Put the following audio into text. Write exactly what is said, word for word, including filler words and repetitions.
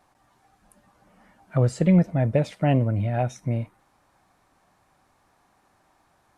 I was sitting with my best friend when he asked me.